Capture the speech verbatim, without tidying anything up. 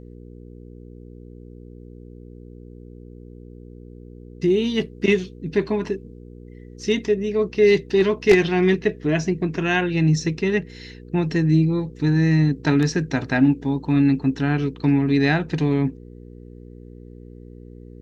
Sí, espero, pero como te, sí, te digo que espero que realmente puedas encontrar a alguien y sé que, como te digo, puede tal vez se tardar un poco en encontrar como lo ideal, pero